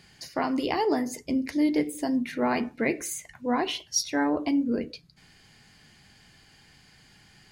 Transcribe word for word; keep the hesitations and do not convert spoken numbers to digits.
from the islands included sun-dried bricks, rush, straw and wood.